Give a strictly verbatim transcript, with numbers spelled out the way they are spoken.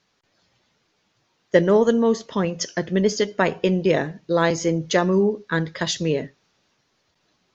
The northernmost point administered by India lies in Jammu and Kashmir.